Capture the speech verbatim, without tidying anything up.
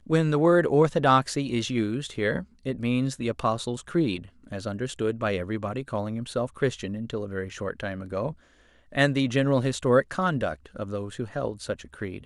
When the word orthodoxy is used here, it means the Apostles' Creed, as understood by everybody calling himself Christian until a very short time ago, and the general historic conduct of those who held such a creed.